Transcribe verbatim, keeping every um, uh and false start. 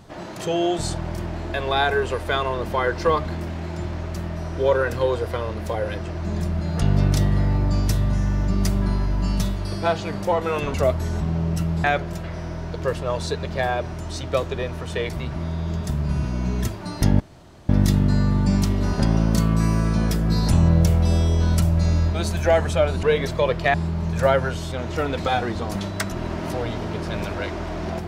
Tools and ladders are found on the fire truck. Water and hose are found on the fire engine. The passenger compartment on the truck, cab, the personnel sit in the cab, seat belted in for safety. This is the driver's side of the rig. It's called a cab. The driver's going to turn the batteries on before you can get in the rig.